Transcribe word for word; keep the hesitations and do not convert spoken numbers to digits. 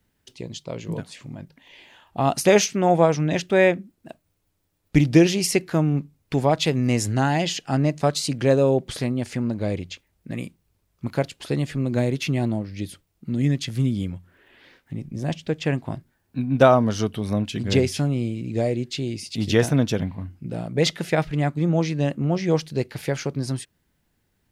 тия неща в живота да. си в момента. А, следващото много важно нещо е придържай се към това, че не знаеш, а не това, че си гледал последния филм на Гай Ричи. Нали, макар че последния филм на Гай Ричи няма много джуджицу, но иначе винаги има. Нали, не знаеш, че той е черен клан? Да, между другото знам, че и Джейсън и Гай Ричи и всички. И Джейсън е черен клан. Да, беше кафяв при някой. Може и, да, може и още да е кафяв, защото не съм си.